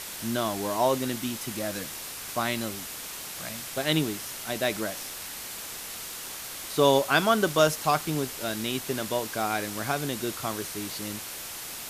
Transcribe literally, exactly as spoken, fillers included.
No, we're all gonna be together, finally, right? But anyways, I digress. So I'm on the bus talking with uh, Nathan about God, and we're having a good conversation.